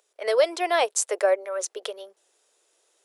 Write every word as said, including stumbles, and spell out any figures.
In the winter nights the gardener was beginning.